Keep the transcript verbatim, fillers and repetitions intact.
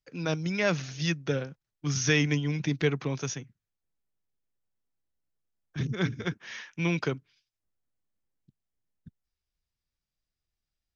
na minha vida usei nenhum tempero pronto assim. Nunca.